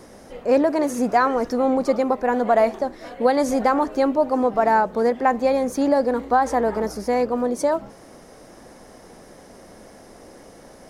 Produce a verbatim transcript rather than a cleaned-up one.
Es lo que necesitamos, estuvimos mucho tiempo esperando para esto. Igual necesitamos tiempo como para poder plantear en sí lo que nos pasa, lo que nos sucede como liceo.